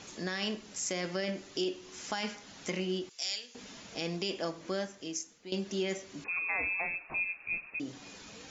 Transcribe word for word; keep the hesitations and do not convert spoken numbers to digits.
nine seven eight five three L and date of birth is twentieth January.